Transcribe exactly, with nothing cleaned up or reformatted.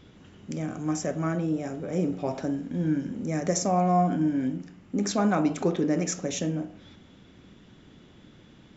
ya must have money ya very important mm ya that's all lor mm next one lah we go to the next question lah